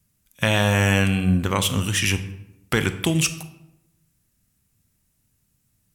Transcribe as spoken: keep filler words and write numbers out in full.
En er was een Russische pelotons